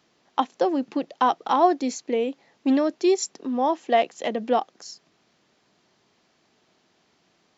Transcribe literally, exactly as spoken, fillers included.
After we put up our display, we noticed more flags at the blocks.